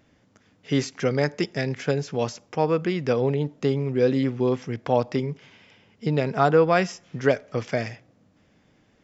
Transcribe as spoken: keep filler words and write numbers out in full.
his dramatic entrance was probably the only thing really worth reporting in an otherwise drab affair